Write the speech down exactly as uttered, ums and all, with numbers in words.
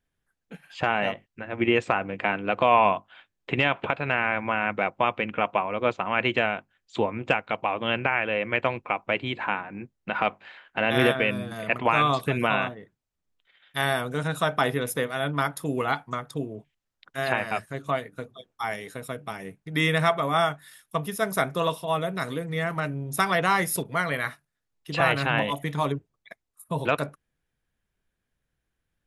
ใช่ครับนะครับวิทยาศาสตร์เหมือนกันแล้วก็ทีเนี้ยพัฒนามาแบบว่าเป็นกระเป๋าแล้วก็สามารถที่จะสวมจากกระเป๋าตรงนั้นได้เลยไม่ต้องกลับไปที่ฐานนะครับอันนั้นอ่าก็จะเป็นแอดมันก็วานซ์ขึ้นมาค่อยๆอ่ามันก็ค่อยๆไปทีละสเต็ปอันนั้นมาร์คทูละมาร์คทูอ่าใช่ครับค่อยๆค่อยๆไปค่อยๆไปดีนะครับแบบว่าความคิดสร้างสรรค์ตัวละครและหนังเรื่องนี้มันสร้างรายได้สูงมากเลยนะคิดว่านะใช่ใช่บ็อกออฟฟิศฮอลลีวูดโอ้โหแล้วกระ